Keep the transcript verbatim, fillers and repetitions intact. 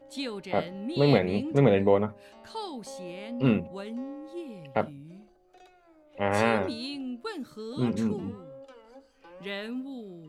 ครับไม่เหมือนไม่เหมือนเรนโบว์เนาะอืมครับอ่าอืมอืม